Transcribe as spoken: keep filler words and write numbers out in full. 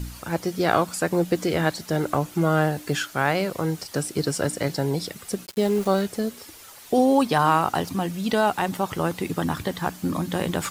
Hattet ihr auch, sag mir bitte, ihr hattet dann auch mal Geschrei und dass ihr das als Eltern nicht akzeptieren wolltet? Oh ja, als mal wieder einfach Leute übernachtet hatten und da in der